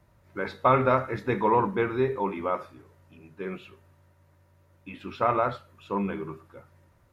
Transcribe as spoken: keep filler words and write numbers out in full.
La espalda es de color verde oliváceo intenso y sus alas son negruzcas.